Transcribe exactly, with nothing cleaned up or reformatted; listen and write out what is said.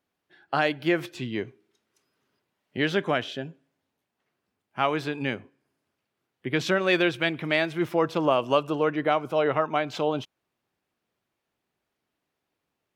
I give to you. Here's a question. How is it new? Because certainly there's been commands before to love. Love the Lord your God with all your heart, mind, soul, and